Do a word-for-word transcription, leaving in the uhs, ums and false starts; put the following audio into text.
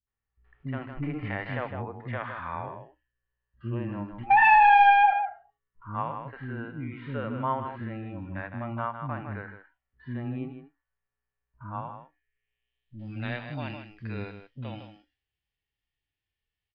这样听起来效果会比较好。所以呢，我们好，这是绿色猫的声音，我们来帮它换个声音。好，我们来换个动。